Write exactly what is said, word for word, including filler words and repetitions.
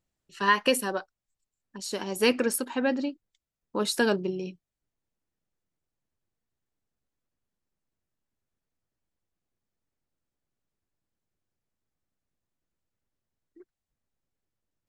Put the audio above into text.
فهعكسها بقى. هش- هذاكر الصبح بدري واشتغل بالليل.